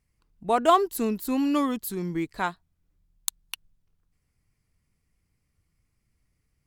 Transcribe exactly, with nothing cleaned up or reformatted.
Bɔdɔm tuntum no retu mmirika.